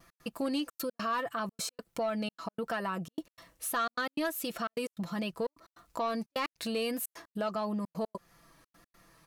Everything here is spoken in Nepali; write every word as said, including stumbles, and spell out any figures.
शैक्षणिक सुधार आवश्यक पर्नेहरूका लागि सामान्य सिफारिस भनेको कन्ट्याक्ट लेन्स लगाउनु हो।